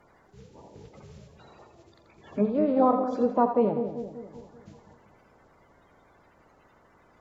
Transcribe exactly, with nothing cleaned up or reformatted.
Нью-Йорк с высоты.